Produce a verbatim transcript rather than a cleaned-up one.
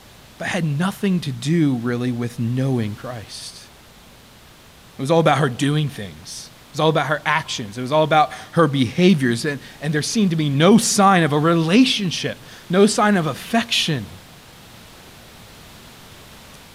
but had nothing to do really with knowing Christ. It was all about her doing things. It was all about her actions. It was all about her behaviors. And, and there seemed to be no sign of a relationship, no sign of affection.